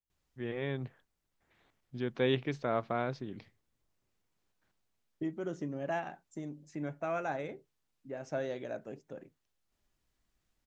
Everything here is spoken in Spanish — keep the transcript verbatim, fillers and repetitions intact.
Bien, yo te dije que estaba fácil. Sí, pero si no era, si, si no estaba la E, ya sabía que era Toy Story.